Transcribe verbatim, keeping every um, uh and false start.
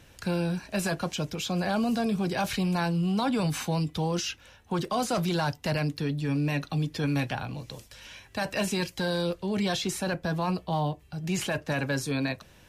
ezzel kapcsolatosan elmondani, hogy Afrinnál nagyon fontos, hogy az a világ teremtődjön meg, amit ő megálmodott. Tehát ezért óriási szerepe van a díszlettervezőnek.